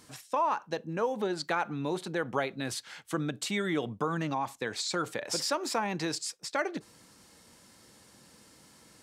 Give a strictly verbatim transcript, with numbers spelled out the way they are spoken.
thought that novas got most of their brightness from material burning off their surface. But some scientists started to